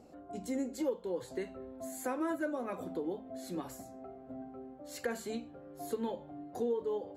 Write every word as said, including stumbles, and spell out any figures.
一日を通して様々なことをします。しかし、その行動、